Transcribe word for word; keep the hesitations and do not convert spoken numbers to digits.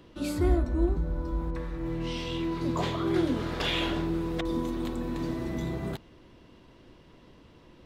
He said, bro. Shh, be quiet.